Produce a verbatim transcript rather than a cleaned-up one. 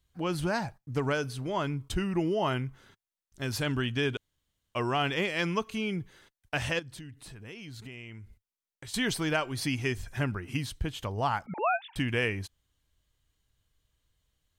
was that. The Reds won two to one as Hembree did a run. And looking ahead to today's game, seriously, that we see Heath Hembree. He's pitched a lot two days.